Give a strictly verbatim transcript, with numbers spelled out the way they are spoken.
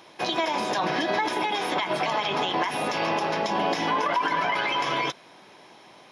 吹きガラスの粉末ガラスが使われています。